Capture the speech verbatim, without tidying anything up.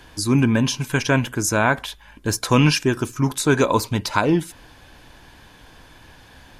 gesunde Menschenverstand gesagt, dass tonnenschwere Flugzeuge aus Metall